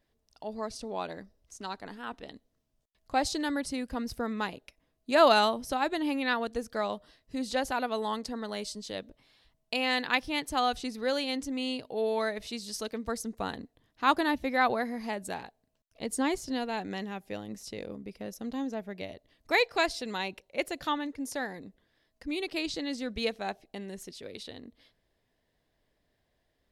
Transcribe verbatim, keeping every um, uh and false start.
a horse to water. It's not going to happen. Question number two comes from Mike. Yoel, so I've been hanging out with this girl who's just out of a long-term relationship, and I can't tell if she's really into me or if she's just looking for some fun. How can I figure out where her head's at? It's nice to know that men have feelings too, because sometimes I forget. Great question, Mike. It's a common concern. Communication is your B F F in this situation.